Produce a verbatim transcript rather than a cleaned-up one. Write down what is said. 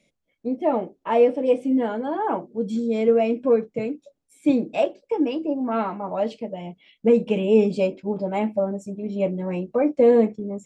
Então, aí eu falei assim, não, não, não, não, o dinheiro é importante, sim. É que também tem uma, uma lógica da, da igreja e tudo, né? Falando assim que o dinheiro não é importante, né?